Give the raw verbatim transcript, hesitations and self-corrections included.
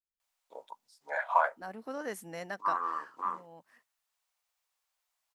そうなんですね、はい。なるほどですね。なんか、うん、うん。あの